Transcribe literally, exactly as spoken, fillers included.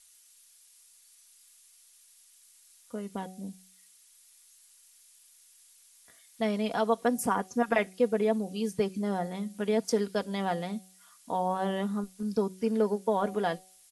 कोई बात नहीं। नहीं नहीं, अब अपन साथ में बैठ के बढ़िया मूवीज देखने वाले हैं, बढ़िया चिल करने वाले हैं। और हम दो तीन लोगों को और बुला